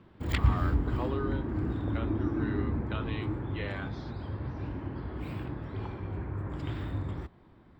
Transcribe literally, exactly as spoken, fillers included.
are colorant, gundaroo, gunning gas.